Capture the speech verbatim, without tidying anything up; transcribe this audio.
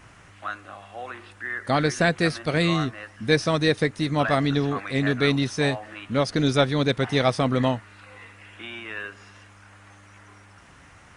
Quand le Saint-Esprit descendait effectivement parmi nous et nous bénissait lorsque nous avions des petits rassemblements,